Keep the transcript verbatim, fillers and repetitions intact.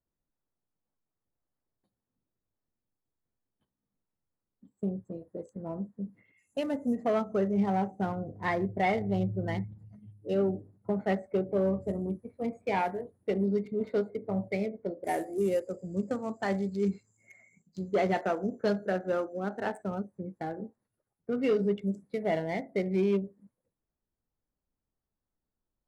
Sim, sim, com esse nome, sim. E, mas tu me falou uma coisa em relação aí para evento, né? Eu confesso que eu estou sendo muito influenciada pelos últimos shows que estão tendo pelo Brasil e eu estou com muita vontade de, de viajar para algum canto para ver alguma atração assim, sabe? Tu viu os últimos que tiveram, né? Teve.